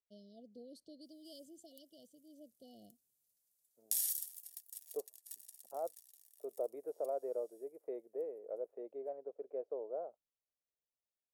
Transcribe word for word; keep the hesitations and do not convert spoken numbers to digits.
यार दोस्त होगी तो मुझे ऐसी सलाह कैसे दे सकता है? तो हाँ तो तभी तो सलाह दे रहा हूँ तुझे कि फेंक दे, अगर फेंकेगा नहीं तो फिर कैसे होगा?